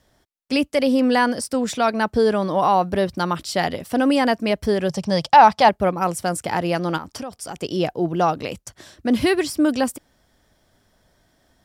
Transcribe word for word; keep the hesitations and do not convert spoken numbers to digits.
Glitter i himlen, storslagna pyron och avbrutna matcher. Fenomenet med pyroteknik ökar på de allsvenska arenorna trots att det är olagligt. Men hur smugglas det?